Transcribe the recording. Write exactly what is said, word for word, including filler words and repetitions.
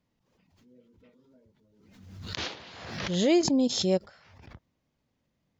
жизнь мехек